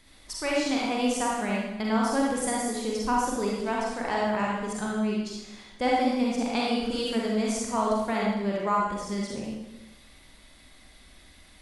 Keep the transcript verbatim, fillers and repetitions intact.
desperation at Hetty's suffering, and also at the sense that she was possibly thrust forever out of his own reach, deafened him to any plea for the miscalled friend who had wrought this misery.